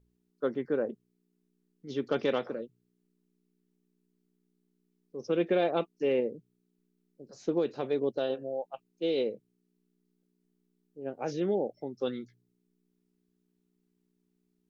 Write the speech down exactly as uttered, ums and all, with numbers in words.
かけくらい。にじゅっかけらくらい。そうそれくらいあって、なんかすごい食べ応えもあって、でなんか味も本当に